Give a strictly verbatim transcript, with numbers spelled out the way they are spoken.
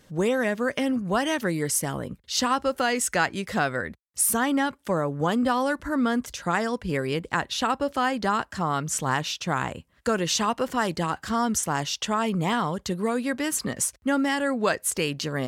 Wherever and whatever you're selling, Shopify's got you covered. Sign up for a one dollar per month trial period at shopify.com slash try. Go to shopify.com slash try now to grow your business, no matter what stage you're in.